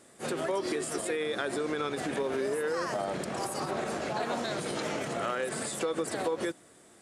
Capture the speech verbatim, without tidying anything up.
To focus, to say, I zoom in on these people over here. I don't know. Alright, struggles to focus.